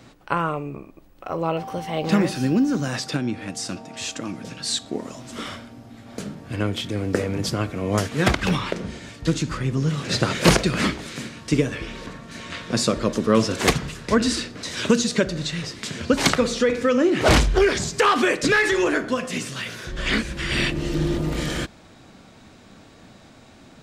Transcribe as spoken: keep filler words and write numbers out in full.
Um, a lot of cliffhangers. Tell me something, when's the last time you had something stronger than a squirrel? I know what you're doing, Damon. It's not gonna work. Yeah, come on. Don't you crave a little? Stop it. Let's do it. Together. I saw a couple girls out there. Or just, let's just cut to the chase. Let's just go straight for Elena. Stop it! Imagine what her blood tastes like.